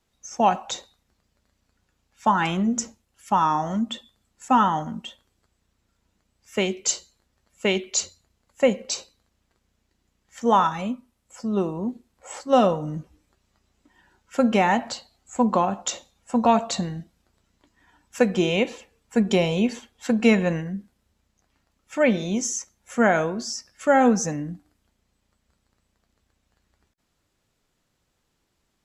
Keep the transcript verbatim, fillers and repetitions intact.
fought, find, found, found, fit, fit, fit, fly, flew, flown, forget, forgot, forgotten, forgive, forgave, forgiven, freeze, froze, frozen.